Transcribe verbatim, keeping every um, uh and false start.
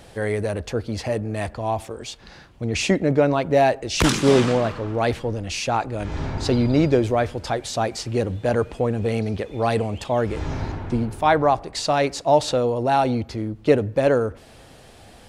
area that a turkey's head and neck offers. When you're shooting a gun like that, it shoots really more like a rifle than a shotgun. So you need those rifle type sights to get a better point of aim and get right on target. The fiber optic sights also allow you to get a better